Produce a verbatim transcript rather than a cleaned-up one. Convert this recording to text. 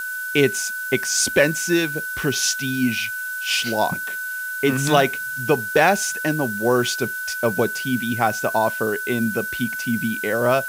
It's expensive prestige schlock. It's mm-hmm. like the best and the worst of of what T V has to offer in the peak T V era.